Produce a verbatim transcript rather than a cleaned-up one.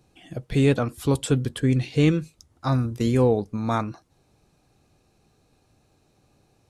appeared and fluttered between him and the old man.